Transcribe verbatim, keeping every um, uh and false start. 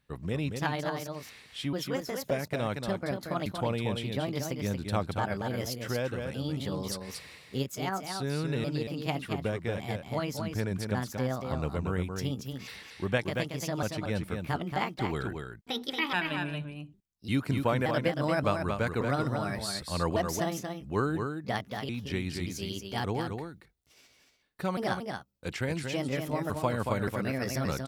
of many titles. She was with us back in October of twenty twenty, and she joined us again to talk about her latest, Tread of Angels. It's out soon, and you can catch Rebecca at Poison Pen in Scottsdale on November eighteenth. Rebecca, thank you so much again for coming back to Word. Thank you for having me. You can find out a bit more about Rebecca Runhorse on our website, word dot k j z z dot org. Coming up, a transgender former firefighter from Arizona